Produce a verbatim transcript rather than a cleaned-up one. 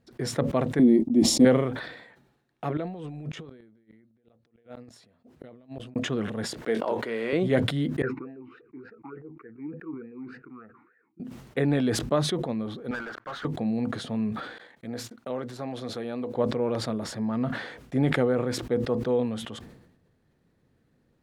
esta parte de, de ser, hablamos mucho de, de, de la tolerancia, hablamos mucho del respeto. Okay. Y aquí es algo que dentro de nuestro, en el espacio, cuando, en el espacio común que son, en este, ahorita estamos ensayando cuatro horas a la semana, tiene que haber respeto a todos nuestros